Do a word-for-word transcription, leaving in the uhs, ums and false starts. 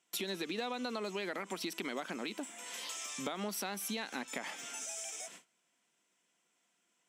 de vida, banda, no las voy a agarrar por si es que me bajan ahorita. Vamos hacia acá.